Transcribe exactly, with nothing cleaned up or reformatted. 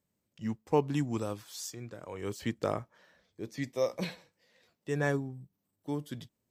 you probably would have seen that on your Twitter. Your Twitter. Then I will go to the